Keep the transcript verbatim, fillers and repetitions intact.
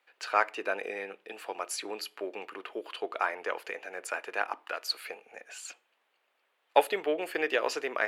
Tragt ihr dann in den Informationsbogen Bluthochdruck ein, der auf der Internetseite der Abda zu finden ist. Auf dem Bogen findet ihr außerdem einen